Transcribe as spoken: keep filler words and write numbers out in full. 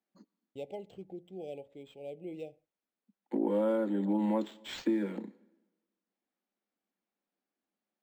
Il n'y a pas le truc autour, alors que sur la bleue, il y a. Ouais, mais bon, moi, tu sais... euh,